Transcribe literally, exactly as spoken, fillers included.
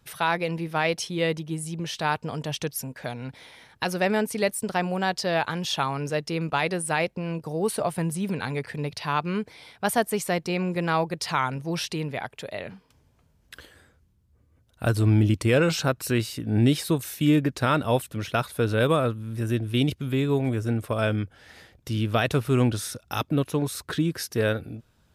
Frage, inwieweit hier die G sieben Staaten unterstützen können. Also wenn wir uns die letzten drei Monate anschauen, seitdem beide Seiten große Offensiven angekündigt haben, was hat sich seitdem genau getan? Wo stehen wir aktuell? Also militärisch hat sich nicht so viel getan auf dem Schlachtfeld selber. Also wir sehen wenig Bewegung. Wir sehen vor allem die Weiterführung des Abnutzungskriegs, der